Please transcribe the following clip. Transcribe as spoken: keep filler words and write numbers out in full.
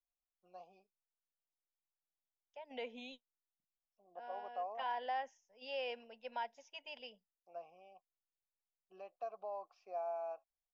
नहीं। क्या नहीं? बताओ आ, बताओ। काला स- ये ये माचिस की तीली। नहीं। लेटर बॉक्स यार।